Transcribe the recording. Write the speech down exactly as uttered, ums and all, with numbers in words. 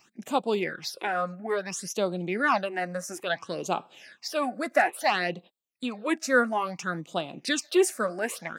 couple years um, where this is still going to be around, and then this is going to close up. So with that said, you know, what's your long-term plan? Just just for listeners,